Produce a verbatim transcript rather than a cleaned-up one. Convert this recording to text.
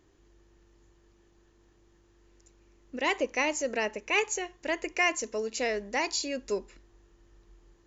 брат и катя брат и катя брат и катя получают дачи youtube